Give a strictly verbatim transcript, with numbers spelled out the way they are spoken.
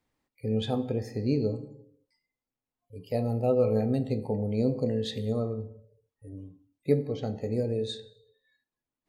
que nos han precedido y que han andado realmente en comunión con el Señor en tiempos anteriores,